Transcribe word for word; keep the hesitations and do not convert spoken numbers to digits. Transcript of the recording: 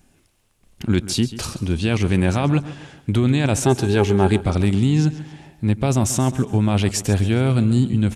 Le titre de Vierge vénérable, donné à la Sainte Vierge Marie par l'Église, n'est pas un simple hommage extérieur ni une